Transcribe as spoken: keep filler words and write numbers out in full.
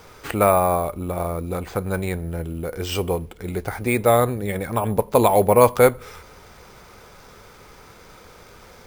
للفنانين الجدد اللي تحديدا يعني انا عم بطلع وبراقب